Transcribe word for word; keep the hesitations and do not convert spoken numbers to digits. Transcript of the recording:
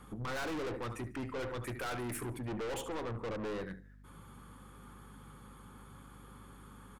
magari delle quanti, piccole quantità di frutti di bosco vanno ancora bene.